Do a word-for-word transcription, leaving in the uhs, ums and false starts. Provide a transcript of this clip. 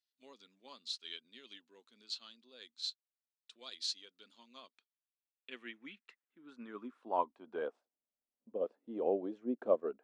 More than once they had nearly broken his hind legs. Twice he had been hung up. Every week he was nearly flogged to death, but he always recovered.